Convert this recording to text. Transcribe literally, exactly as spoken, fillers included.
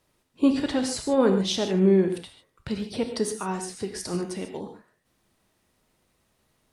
He could have sworn the shadow moved, but he kept his eyes fixed on the table.